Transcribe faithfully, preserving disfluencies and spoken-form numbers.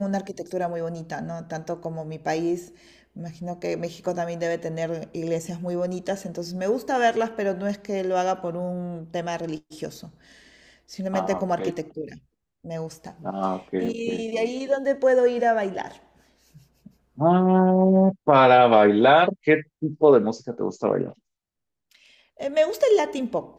una arquitectura muy bonita, ¿no? Tanto como mi país, me imagino que México también debe tener iglesias muy bonitas, entonces me gusta verlas, pero no es que lo haga por un tema religioso, simplemente Ah, como ok. arquitectura, me gusta. Ah, ok, ok. Y de ahí donde puedo ir a bailar. Ah, para bailar, ¿qué tipo de música te gusta bailar? Eh, me gusta el Latin pop.